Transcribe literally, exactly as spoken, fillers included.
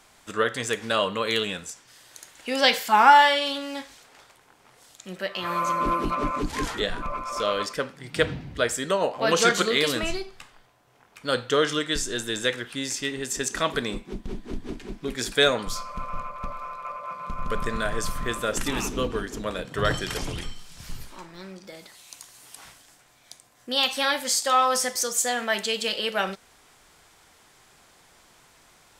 the director, he's like, no, no aliens. He was like, fine. And put aliens in the movie. Yeah, so he kept he kept like saying, no, what, I want George you to put Lucas aliens. Made it? No, George Lucas is the executive. He's his his company, Lucasfilms. But then uh, his his uh, Steven Spielberg is the one that directed the movie. Oh man, he's dead. Me, I can't wait for Star Wars Episode Seven by J J Abrams.